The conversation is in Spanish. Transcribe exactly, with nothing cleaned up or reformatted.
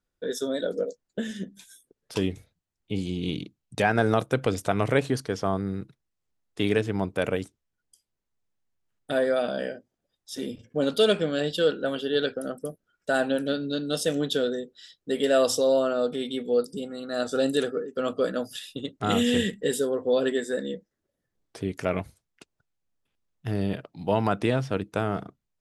Eso me lo acuerdo. Sí. Y ya en el norte, pues están los regios, que son Tigres y Monterrey. Ahí va, ahí va. Sí. Bueno, todo lo que me has dicho, la mayoría los conozco. Ta, no, no, no, no sé mucho de, de qué lado son o qué equipo tienen, nada, solamente los conozco de nombre. Ah, sí. Eso por favor que se anime. Sí, claro. Eh, bueno, Matías, ahorita